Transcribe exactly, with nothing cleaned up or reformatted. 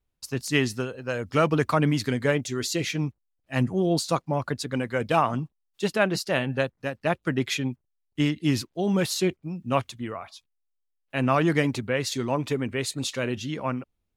that says the, the global economy is going to go into recession and all stock markets are going to go down, just understand that that, that prediction is, is almost certain not to be right. And now you're going to base your long-term investment strategy on